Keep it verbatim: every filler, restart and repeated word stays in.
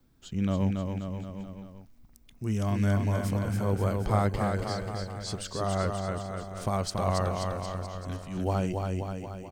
So, you know, no, no, no, no. We on that motherfucking Hell Black podcast. Subscribe, five stars. And if you white,